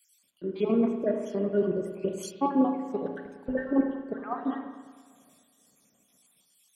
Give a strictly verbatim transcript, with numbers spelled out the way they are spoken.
Bienes son investigaciones y particularmente trabajan